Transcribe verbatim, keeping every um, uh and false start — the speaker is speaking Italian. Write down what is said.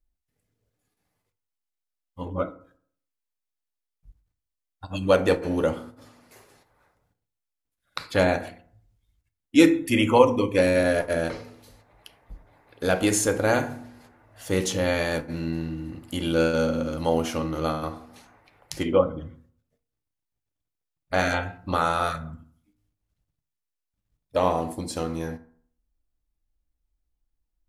Avanguardia, avanguardia pura. Cioè, io ti ricordo che la P S tre fece mm, il motion là. Ti ricordi? Eh, ma no, non funziona niente.